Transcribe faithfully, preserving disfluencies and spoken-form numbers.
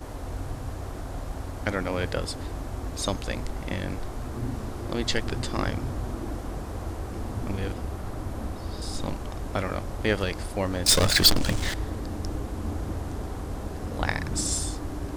I don't know what it does. Something. And let me check the time. And we have some, I don't know. We have like four minutes left or something. Glass.